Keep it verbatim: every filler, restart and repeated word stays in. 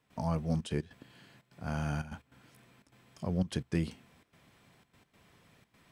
I wanted uh, I wanted the